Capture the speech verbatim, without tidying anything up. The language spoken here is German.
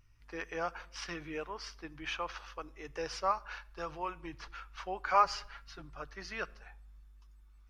er Severus, den Bischof von Edessa, der wohl mit Phocas sympathisierte.